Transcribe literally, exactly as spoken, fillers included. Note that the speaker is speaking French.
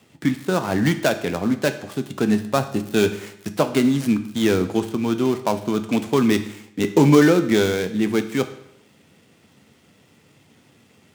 Pulsar à l'U T A C. Alors l'U T A C, pour ceux qui ne connaissent pas, c'est ce, cet organisme qui, euh, grosso modo, je parle sous votre contrôle, mais, mais homologue euh, les voitures